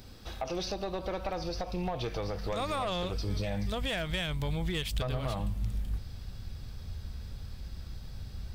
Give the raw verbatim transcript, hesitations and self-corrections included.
A to wiesz co, to dopiero teraz w ostatnim modzie to zaktualizowałem, no, no, tego co widziałem. No wiem, wiem, bo mówiłeś wtedy no, no, no.